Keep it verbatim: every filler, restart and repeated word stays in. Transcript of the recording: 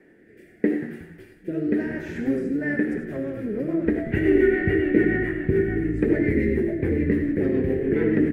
The lash was left on hook. He's waiting, waiting, waiting.